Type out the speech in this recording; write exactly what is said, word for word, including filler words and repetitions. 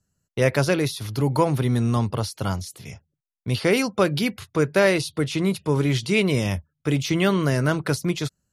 и оказались в другом временном пространстве. Михаил погиб, пытаясь починить повреждения, причиненные нам космическим